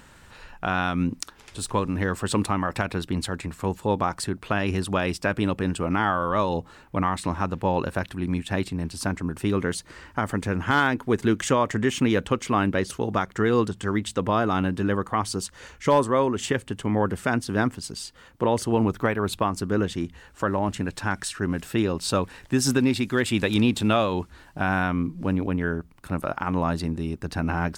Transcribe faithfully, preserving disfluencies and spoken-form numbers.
Um, just quoting here, for some time Arteta has been searching for full-backs who'd play his way, stepping up into a narrower role when Arsenal had the ball, effectively mutating into centre midfielders. Uh, for Ten Hag, with Luke Shaw traditionally a touchline-based full-back drilled to reach the byline and deliver crosses, Shaw's role has shifted to a more defensive emphasis, but also one with greater responsibility for launching attacks through midfield. So this is the nitty-gritty that you need to know um, when, you, when you're kind of analysing the, the Ten Hag